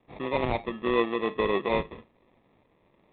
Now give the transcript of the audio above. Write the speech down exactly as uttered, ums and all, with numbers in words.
You're going to have to do a little bit of that.